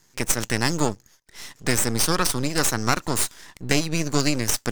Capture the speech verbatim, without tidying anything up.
Quetzaltenango. Desde Emisoras Unidas San Marcos, David Godínez.